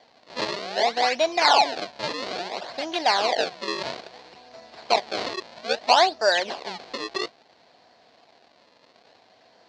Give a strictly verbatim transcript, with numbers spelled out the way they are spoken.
Over the noun, singular, step before verb,